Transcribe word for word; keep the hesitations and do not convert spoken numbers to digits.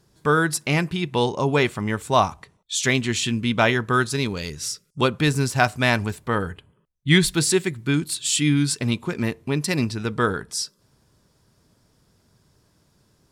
birds and people away from your flock. Strangers shouldn't be by your birds anyways. What business hath man with bird? Use specific boots, shoes, and equipment when tending to the birds.